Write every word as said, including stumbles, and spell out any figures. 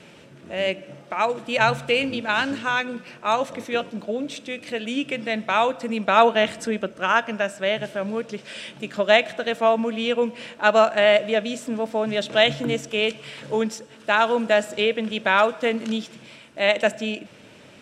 Die auf den im Anhang aufgeführten Grundstücke liegenden Bauten im Baurecht zu übertragen. Das wäre vermutlich die korrektere Formulierung, aber äh, wir wissen, wovon wir sprechen. Es geht uns darum, dass eben die Bauten nicht, äh, dass die